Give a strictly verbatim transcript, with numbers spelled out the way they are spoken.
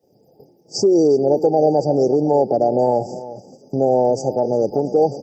Sí, me lo tomaré más a mi ritmo para no, no sacarme de punto.